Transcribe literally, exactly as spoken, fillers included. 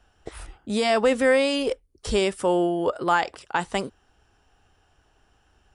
Yeah, we're very careful. Like, I think